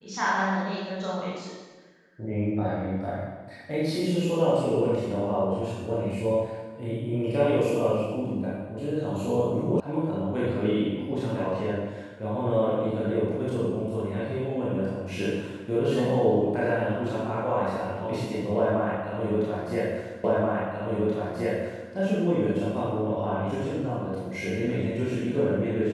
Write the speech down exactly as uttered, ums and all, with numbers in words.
离下班的那一分钟为止。明白明白。哎，其实说到这个问题的话，我就想问你说，诶，你你刚刚有说到就是孤独感，我就是想说，如果他们可能会可以互相聊天，然后呢，你可能有不会做的工作，你还可以问问你的同事，有的时对。候大家还能互相八卦一下，然后一起点个外卖，然后有个团建，外卖，然后有个团建。但是如果远程办公的话，你就见不到你的同事，你每天就是一个人面对